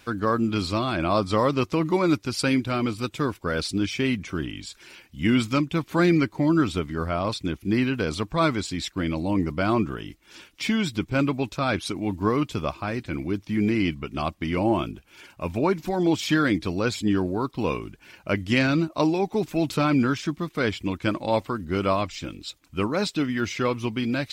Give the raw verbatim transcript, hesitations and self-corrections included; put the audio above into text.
or garden design, odds are that they'll go in at the same time as the turf grass and the shade trees. Use them to frame the corners of your house and, if needed, as a privacy screen along the boundary. Choose dependable types that will grow to the height and width you need, but not beyond. Avoid formal shearing to lessen your workload. Again, a local full-time nursery professional can offer good options. The rest of your shrubs will be next